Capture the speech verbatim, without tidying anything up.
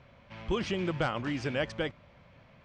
pushing the boundaries and expectations.